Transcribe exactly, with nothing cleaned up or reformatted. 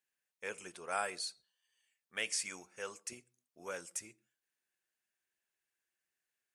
early to rise, makes you healthy, wealthy,